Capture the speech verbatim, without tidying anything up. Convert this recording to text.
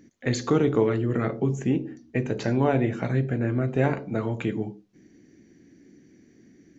Aizkorriko gailurra utzi eta txangoari jarraipena ematea dagokigu.